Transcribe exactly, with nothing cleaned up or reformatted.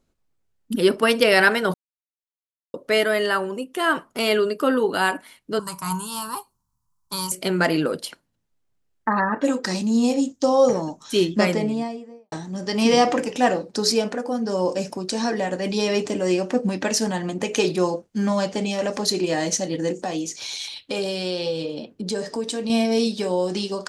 Ellos pueden llegar a menos, pero en la única, el único lugar donde cae nieve es en Bariloche. Ah, pero cae nieve y todo. Sí, No cae nieve. tenía idea, no tenía idea Sí. porque claro, tú siempre cuando escuchas hablar de nieve, y te lo digo pues muy personalmente que yo no he tenido la posibilidad de salir del país, eh, yo escucho nieve y yo digo